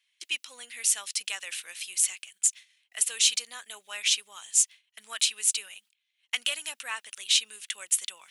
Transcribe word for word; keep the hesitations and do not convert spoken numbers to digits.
to be pulling herself together for a few seconds, as though she did not know where she was and what she was doing, and getting up rapidly she moved towards the door.